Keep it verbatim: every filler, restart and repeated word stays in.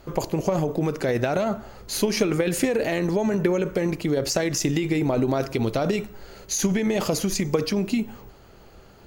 पख्तूनख्वा हुकूमत का इदारा social welfare and women development की वेबसाइट से ली गई मालूमात के मुताबिक सूबे में खसूसी बच्चों की